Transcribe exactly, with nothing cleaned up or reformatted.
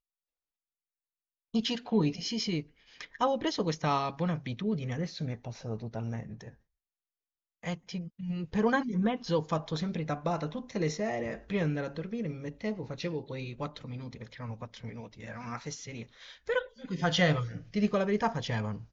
I circuiti, sì, sì. Avevo preso questa buona abitudine, adesso mi è passata totalmente. E ti- mh, per un anno e mezzo ho fatto sempre Tabata tutte le sere, prima di andare a dormire mi mettevo, facevo quei quattro minuti, perché erano quattro minuti, era una fesseria. Però comunque facevano, ti dico la verità, facevano.